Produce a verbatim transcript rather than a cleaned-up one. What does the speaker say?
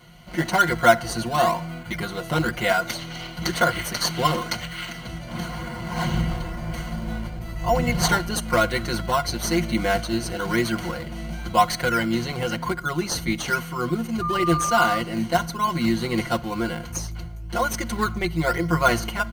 Your target practice as well, because with Thundercaps, your targets explode. All we need to start this project is a box of safety matches and a razor blade. The box cutter I'm using has a quick release feature for removing the blade inside, and that's what I'll be using in a couple of minutes. Now let's get to work making our improvised cap